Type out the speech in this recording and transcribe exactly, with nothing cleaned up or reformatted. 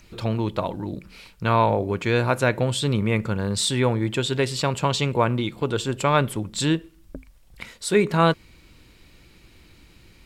通路导入。然后我觉得它在公司里面可能适用于就是类似像创新管理或者是专案组织，所以它